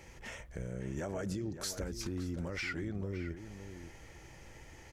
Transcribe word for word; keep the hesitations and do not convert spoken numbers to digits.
Я водил, кстати, и машину, и...